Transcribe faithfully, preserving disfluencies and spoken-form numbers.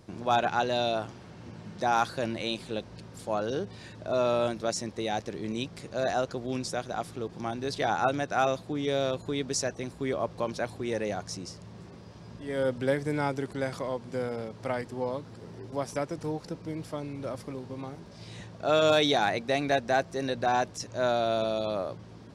waren alle dagen eigenlijk vol. Uh, het was in Theater Uniek uh, elke woensdag de afgelopen maand. Dus ja, al met al goede, goede bezetting, goede opkomst en goede reacties. Je blijft de nadruk leggen op de Pride Walk. Was dat het hoogtepunt van de afgelopen maand? Uh, ja, ik denk dat dat inderdaad uh,